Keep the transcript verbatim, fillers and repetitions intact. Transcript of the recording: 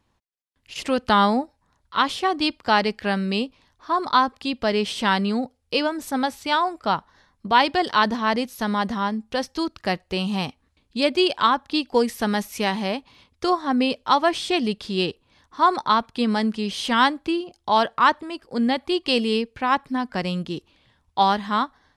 श्रोताओं, आशादीप कार्यक्रम में हम आपकी परेशानियों एवं समस्याओं का बाइबल आधारित समाधान प्रस्तुत करते हैं। यदि आपकी कोई समस्या है तो हमें अवश्य लिखिए। हम आपके मन की शांति और आत्मिक उन्नति के लिए प्रार्थना करेंगे। और हाँ,